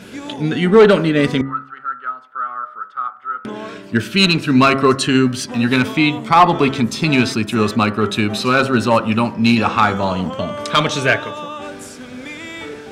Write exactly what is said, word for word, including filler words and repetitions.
You really don't need anything more than three hundred gallons per hour for a top drip. You're feeding through microtubes, and you're going to feed probably continuously through those microtubes, so as a result, you don't need a high volume pump. How much does that go for?